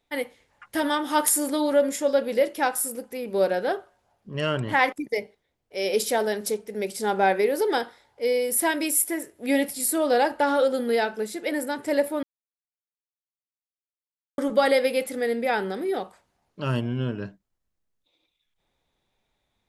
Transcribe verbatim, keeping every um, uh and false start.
Hani tamam, haksızlığa uğramış olabilir ki haksızlık değil bu arada. Yani Herkese e, eşyalarını çektirmek için haber veriyoruz ama e, sen bir site yöneticisi olarak daha ılımlı yaklaşıp en azından telefon grubu aleve getirmenin bir anlamı yok. aynen öyle.